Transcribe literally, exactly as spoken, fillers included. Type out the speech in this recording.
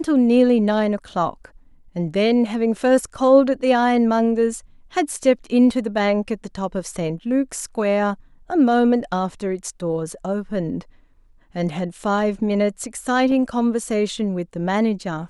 until nearly nine o'clock, and then, having first called at the ironmonger's, had stepped into the bank at the top of Saint Luke's Square a moment after its doors opened, and had five minutes' exciting conversation with the manager.